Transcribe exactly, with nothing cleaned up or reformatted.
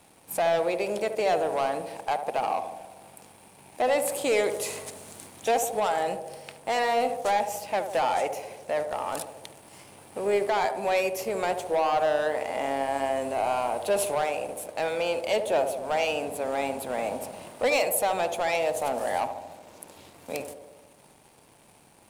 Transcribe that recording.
So we didn't get the other one up at all. But it's cute, just one, and the rest have died. They're gone. We've got way too much water and uh, just rains. I mean, it just rains and rains and rains. We're getting so much rain, it's unreal. We